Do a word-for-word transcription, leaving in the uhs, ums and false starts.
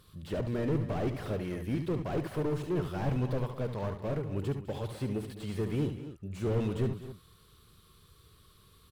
جب میں نے بائک خریدی تو بائک فروش نے غیر متوقع طور پر مجھے بہت سی مفت چیزیں دیں جو مجھے